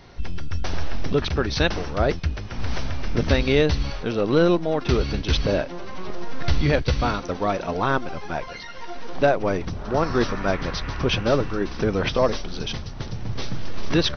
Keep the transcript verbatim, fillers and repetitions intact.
Looks pretty simple, right? The thing is, there's a little more to it than just that. You have to find the right alignment of magnets. That way, one group of magnets push another group through their starting position. This